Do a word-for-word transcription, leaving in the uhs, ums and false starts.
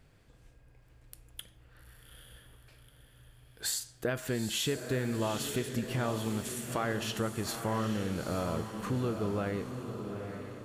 Stephen Shipton lost fifty cows when the fire struck his farm in uh, Kulagalite.